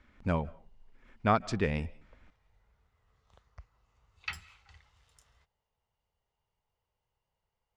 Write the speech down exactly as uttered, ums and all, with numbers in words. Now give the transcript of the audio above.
No, not today.